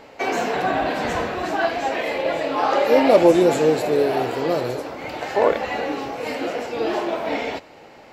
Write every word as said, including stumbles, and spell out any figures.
Es laborioso este celular, ¿eh? Joder.